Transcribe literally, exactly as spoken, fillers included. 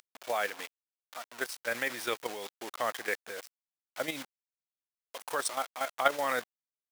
apply to me. Uh, this, and maybe Zilpah will, will contradict this. I mean, of course, I, I, I want to